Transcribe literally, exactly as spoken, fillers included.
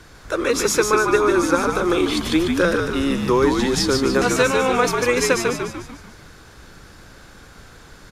Também essa semana deu exatamente trinta e dois dias, se eu não me engano. Tá sendo uma experiência muito...